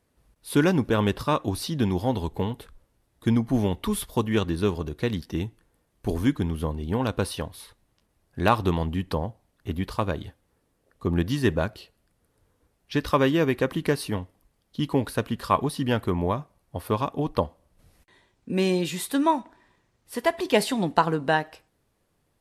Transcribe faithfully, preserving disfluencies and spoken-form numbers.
Cela nous permettra aussi de nous rendre compte que nous pouvons tous produire des œuvres de qualité, pourvu que nous en ayons la patience. L'art demande du temps et du travail. Comme le disait Bach, « J'ai travaillé avec application. Quiconque s'appliquera aussi bien que moi en fera autant. » Mais justement, cette application dont parle Bach,